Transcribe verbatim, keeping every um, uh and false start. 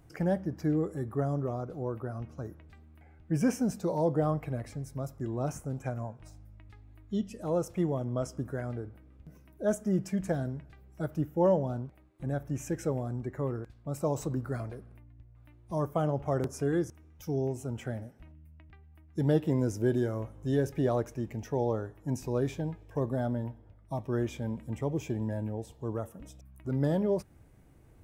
connected to a ground rod or ground plate. Resistance to all ground connections must be less than ten ohms. Each L S P one must be grounded. S D two ten, F D four oh one, and F D six oh one decoder must also be grounded. Our final part of the series, tools and training. In making this video, the E S P L X D controller installation, programming, operation, and troubleshooting manuals were referenced. The manuals